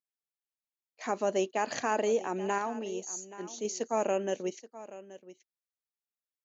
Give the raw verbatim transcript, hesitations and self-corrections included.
Cafodd ei garcharu am naw mis yn Llys y Goron yr Wyddgrug.